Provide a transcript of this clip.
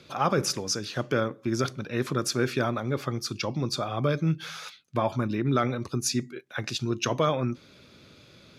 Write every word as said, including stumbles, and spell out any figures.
arbeitslos. Ich habe ja, wie gesagt, mit elf oder zwölf Jahren angefangen zu jobben und zu arbeiten, war auch mein Leben lang im Prinzip eigentlich nur Jobber und